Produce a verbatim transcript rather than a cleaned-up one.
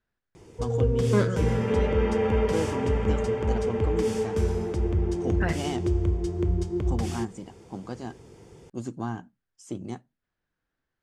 บางคนมีคิวเออคนนี้แต่คนแต่ละคนก็ไม่เหมือนกันผมแค่พอผมอ่านเสร็จอะผมก็จะรู้สึกว่าสิ่งเนี้ย